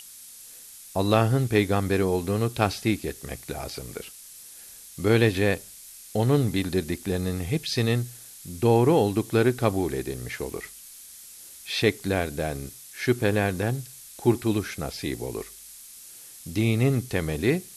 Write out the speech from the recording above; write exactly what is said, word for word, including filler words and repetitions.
Allah'ın peygamberi olduğunu tasdik etmek lazımdır. Böylece onun bildirdiklerinin hepsinin doğru oldukları kabul edilmiş olur. Şeklerden, şüphelerden kurtuluş nasip olur. Dinin temeli